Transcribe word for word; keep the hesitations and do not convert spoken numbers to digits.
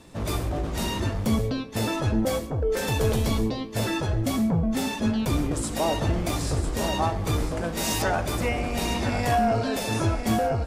These bodies are constructing reality.